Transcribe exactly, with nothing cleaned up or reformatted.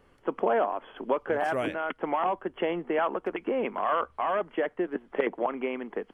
the playoffs. What could That's happen right. uh, tomorrow could change the outlook of the game. Our our objective is to take one game in Pittsburgh.